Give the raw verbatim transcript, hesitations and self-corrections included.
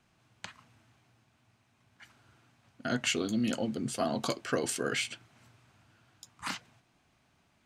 Actually, let me open Final Cut Pro first.